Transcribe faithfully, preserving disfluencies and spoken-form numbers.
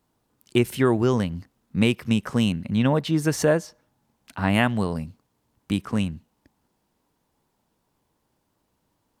If you're willing, make me clean. And you know what Jesus says? I am willing. Be clean.